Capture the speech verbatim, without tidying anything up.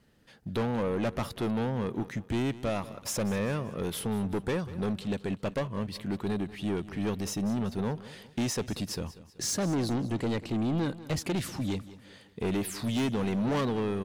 dans euh, l'appartement euh, occupé par sa mère, euh, son beau-père, un homme qu'il appelle papa, hein, puisqu'il le connaît depuis euh, plusieurs décennies maintenant, et sa petite sœur. Sa maison de Gagnac-les-Mines, est-ce qu'elle est fouillée ? Elle est fouillée dans les moindres